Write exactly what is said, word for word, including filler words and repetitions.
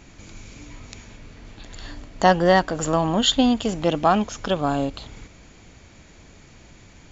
тогда как злоумышленники сбербанк скрывают